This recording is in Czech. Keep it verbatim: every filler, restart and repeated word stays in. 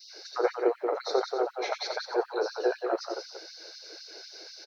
historického profesora Švýcarské univerzity v Praze.